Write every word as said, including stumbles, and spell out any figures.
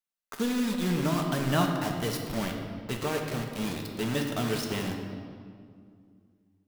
Clearly you're not enough at this point. They got it confused. They misunderstand.